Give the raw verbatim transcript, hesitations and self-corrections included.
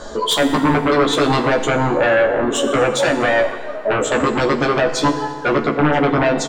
শান্তিপূর্ণ পরিবেশে নির্বাচন অনুষ্ঠিত হচ্ছে। আমরা সবাই প্রগতিতে রাখছি, প্রগত কোনোভাবে কোনো